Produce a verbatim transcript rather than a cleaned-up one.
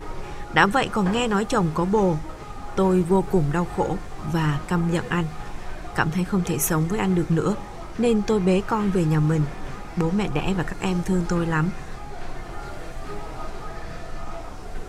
Đã vậy còn nghe nói chồng có bồ. Tôi vô cùng đau khổ và căm giận anh. Cảm thấy không thể sống với anh được nữa, nên tôi bế con về nhà mình. Bố mẹ đẻ và các em thương tôi lắm.